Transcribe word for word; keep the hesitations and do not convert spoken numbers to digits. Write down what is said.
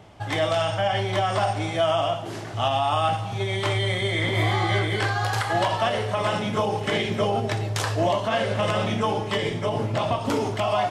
Yala yala ia aie Wakai kalani no kei no Wakai kalani no kei no Tapaku kawai